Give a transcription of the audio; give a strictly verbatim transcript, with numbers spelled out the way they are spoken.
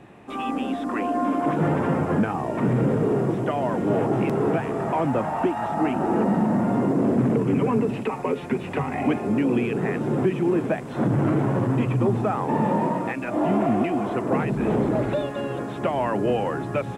T V screen. Now, Star Wars is back on the big screen. There'll be no one to stop us this time. With newly enhanced visual effects, digital sound, and a few new surprises. Star Wars, the